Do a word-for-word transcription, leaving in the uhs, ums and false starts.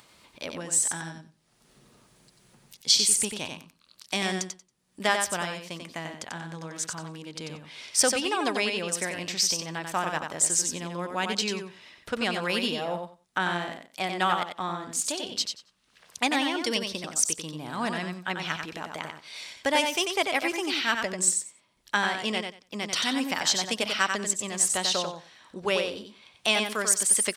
It was, um, she's speaking. And that's what I think that uh, the Lord is calling me to do. So being on the radio is very interesting, and I've thought about this. Is, you know, Lord, why did you put me on the radio uh, and not on stage? And I am doing keynote speaking now, and I'm I'm happy about that. But I think that everything happens uh, in a in a timely fashion. I think it happens in a special way and for a specific